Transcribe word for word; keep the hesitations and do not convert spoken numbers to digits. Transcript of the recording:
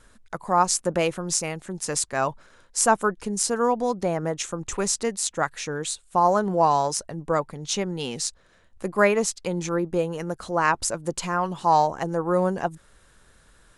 across the bay from San Francisco, suffered considerable damage from twisted structures, fallen walls, and broken chimneys, the greatest injury being in the collapse of the town hall and the ruin of